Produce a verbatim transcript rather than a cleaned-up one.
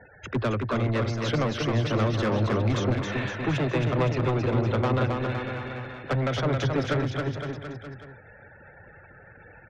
Szpital Konin wstrzymał przyjęcia na oddział onkologiczny. Później te informacje były dementowane. Pani marszałek, czy to jest